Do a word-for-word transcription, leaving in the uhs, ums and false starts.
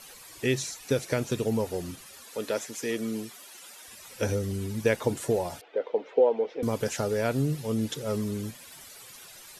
ist das Ganze drumherum. Und das ist eben ähm, der Komfort. Der Komfort muss immer besser werden und ähm,